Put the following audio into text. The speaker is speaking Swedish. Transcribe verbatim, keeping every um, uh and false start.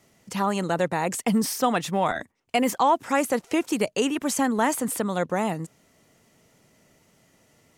Italian leather bags, and so much more. And is all priced at fifty to eighty percent less than similar brands.